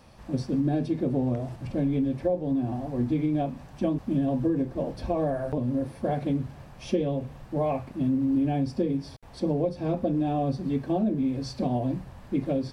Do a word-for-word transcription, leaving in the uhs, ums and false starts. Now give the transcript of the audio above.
It's the magic of oil. We're starting to get into trouble now. We're digging up junk in Alberta called tar, and we're fracking shale rock in the United States. So what's happened now is that the economy is stalling because